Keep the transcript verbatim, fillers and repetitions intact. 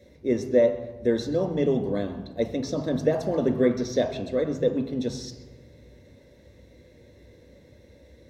is that there's no middle ground. I think sometimes that's one of the great deceptions, right? Is that we can just